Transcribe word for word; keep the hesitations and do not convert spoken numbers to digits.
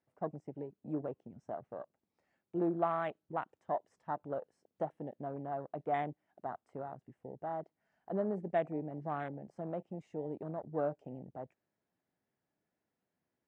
cognitively, you're waking yourself up. Blue light, laptops, tablets, definite no-no, again, about two hours before bed. And then there's the bedroom environment, so making sure that you're not working in the bedroom.